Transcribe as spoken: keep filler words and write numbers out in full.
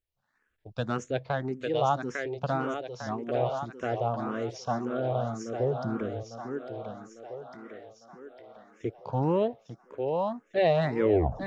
um pedaço da carne de lado, assim, pra dar uma fritada a mais só na, na gordura, né? Na gordura, na gordura. Ficou, ficou, é, eu...